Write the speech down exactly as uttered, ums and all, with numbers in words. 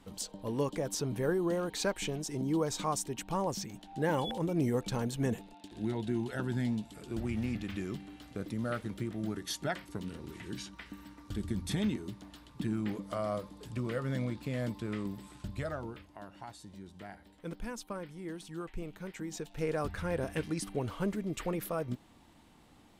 A look at some very rare exceptions in U S hostage policy, now on the New York Times Minute. We'll do everything that we need to do, that the American people would expect from their leaders, to continue to uh, do everything we can to get our, our hostages back. In the past five years, European countries have paid al-Qaeda at least one hundred twenty-five